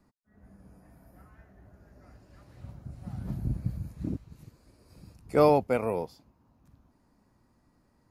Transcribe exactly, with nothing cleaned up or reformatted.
¿Qué hubo, perros?